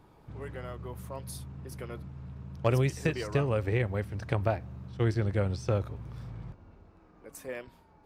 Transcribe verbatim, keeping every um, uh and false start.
We're gonna go front. He's gonna... Why don't we sit still over here and wait for him to come back? So he's gonna go in a circle. Let's hear him.